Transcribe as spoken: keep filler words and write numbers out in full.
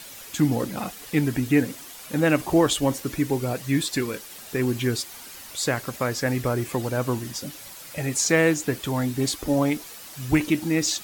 to Morgoth in the beginning. And then, of course, once the people got used to it, they would just sacrifice anybody for whatever reason. And it says that during this point, wickedness